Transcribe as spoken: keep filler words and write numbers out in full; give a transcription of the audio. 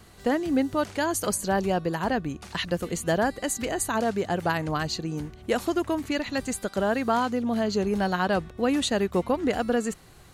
ثاني من بودكاست أستراليا بالعربي، أحدث إصدارات إس بي إس عربي أربعة وعشرين، يأخذكم في رحلة استقرار بعض المهاجرين العرب ويشارككم بأبرز